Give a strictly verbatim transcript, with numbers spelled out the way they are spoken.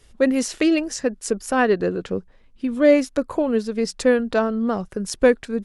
When his feelings had subsided a little, he raised the corners of his turned-down mouth and spoke to the